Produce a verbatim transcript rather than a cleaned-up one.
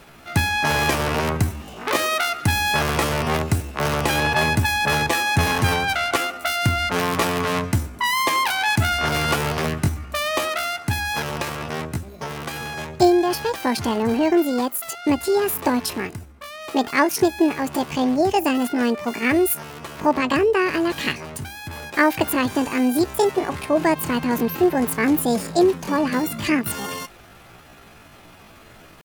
In der Spätvorstellung hören Sie jetzt Matthias Deutschmann mit Ausschnitten aus der Premiere seines neuen Programms Propaganda à la carte, aufgezeichnet am siebzehnten Oktober zweitausendfünfundzwanzig im Tollhaus Karlsruhe.